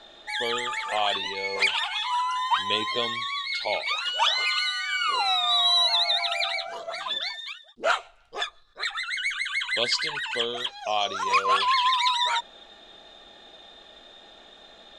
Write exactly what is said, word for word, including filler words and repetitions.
for audio. Make them talk. Bustin' Fur Audio.